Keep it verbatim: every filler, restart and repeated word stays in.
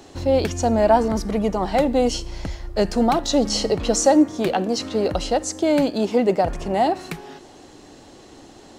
I chcemy razem z Brygidą Helbig tłumaczyć piosenki Agnieszki Osieckiej i Hildegard Knef.